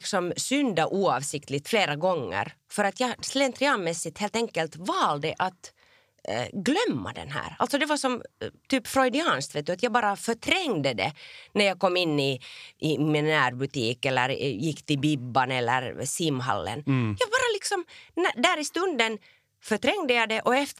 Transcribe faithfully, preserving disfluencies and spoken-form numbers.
som synda oavsiktligt flera gånger för att jag slentrianmässigt helt enkelt valde att eh, glömma den här. Alltså det var som eh, typ freudianskt, vet du, att jag bara förträngde det när jag kom in i, i min närbutik eller eh, gick till Bibban eller simhallen. Mm. Jag bara liksom, när, där i stunden förträngde jag det och efter